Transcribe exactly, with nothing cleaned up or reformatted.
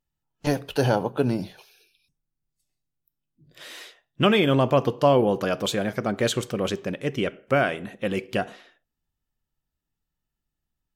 Jep, tehdään vaikka niin. No niin, ollaan palattu tauolta ja tosiaan jatketaan keskustelua sitten eteenpäin. Elikkä